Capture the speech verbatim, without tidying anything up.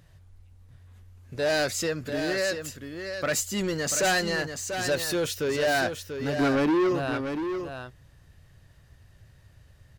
Да, всем привет. Да, всем привет. Прости меня, Прости Саня, меня, Саня, за все, что за я все, что наговорил, да, наговорил. Да.